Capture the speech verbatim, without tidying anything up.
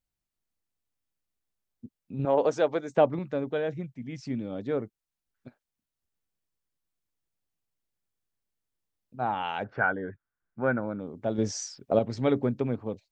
No, o sea, pues te estaba preguntando cuál era el gentilicio de Nueva York. Ah, chale. Bueno, bueno, tal vez a la próxima lo cuento mejor.